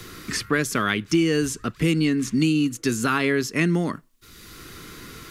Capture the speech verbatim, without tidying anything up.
express our ideas, opinions, needs, desires, and more.